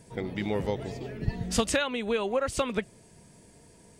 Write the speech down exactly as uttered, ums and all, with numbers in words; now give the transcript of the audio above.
and be more vocal. So tell me, Will, what are some of the